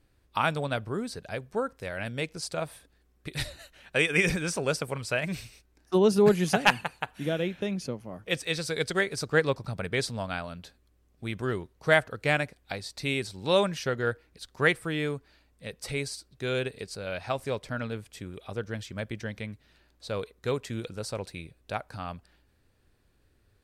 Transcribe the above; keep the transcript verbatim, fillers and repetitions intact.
I'm the one that brews it. I work there and I make the stuff. Is this a list of what I'm saying? The list of what you're saying. You got eight things so far. It's it's just a, it's a great it's a great local company based in Long Island. We brew craft organic iced tea. It's low in sugar. It's great for you. It tastes good. It's a healthy alternative to other drinks you might be drinking. So go to the subtlety dot com.